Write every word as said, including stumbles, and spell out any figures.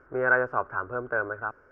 มีอะไรจะสอบถามเพิ่มเติมไหมครับ